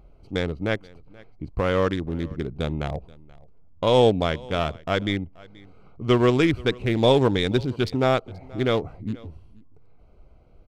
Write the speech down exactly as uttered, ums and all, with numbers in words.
This man is next. He's priority. We need to get it done now. Oh, my God. I mean, the relief that came over me, and this is just not, you know,